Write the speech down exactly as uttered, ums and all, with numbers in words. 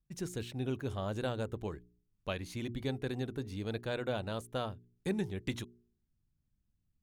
ച്ച സെഷനുകൾക്ക് ഹാജരാകാത്തപ്പോൾ പരിശീലിപ്പിക്കാൻ തിരഞ്ഞെടുത്ത ജീവനക്കാരുടെ അനാസ്ഥ എന്നെ ഞെട്ടിച്ചു.